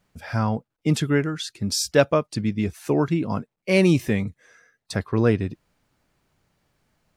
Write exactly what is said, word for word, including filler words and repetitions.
of how integrators can step up to be the authority on anything tech-related.